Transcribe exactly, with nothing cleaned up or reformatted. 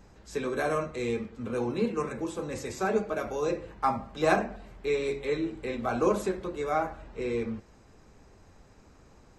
se lograron eh, reunir los recursos necesarios para poder ampliar eh, el, el valor, ¿cierto?, que va... Eh,